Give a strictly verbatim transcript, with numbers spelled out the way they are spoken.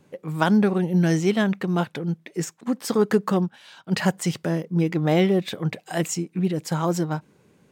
Wanderung in Neuseeland gemacht und ist gut zurückgekommen und hat sich bei mir gemeldet. Und als sie wieder zu Hause war,